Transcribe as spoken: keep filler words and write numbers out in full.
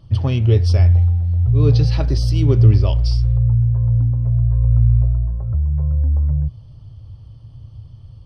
twenty grid sanding. We will just have to see what the results.